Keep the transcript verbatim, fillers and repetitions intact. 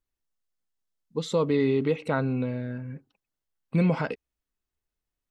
بص هو بي- بيحكي عن آه، اتنين محققين.